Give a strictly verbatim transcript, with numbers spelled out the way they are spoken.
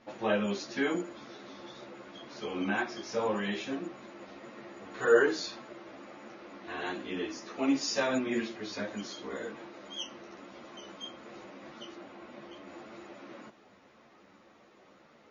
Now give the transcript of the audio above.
Apply those two. So the max acceleration occurs, and it is twenty-seven meters per second squared.